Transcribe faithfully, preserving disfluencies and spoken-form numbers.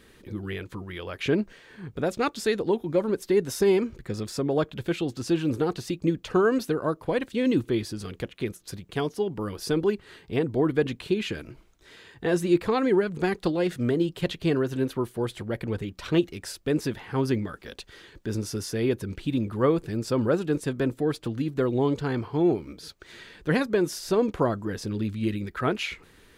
who ran for re-election. But that's not to say that local government stayed the same. Because of some elected officials' decisions not to seek new terms, there are quite a few new faces on Ketchikan City Council, Borough Assembly, and Board of Education. As the economy revved back to life, many Ketchikan residents were forced to reckon with a tight, expensive housing market. Businesses say it's impeding growth, and some residents have been forced to leave their longtime homes. There has been some progress in alleviating the crunch.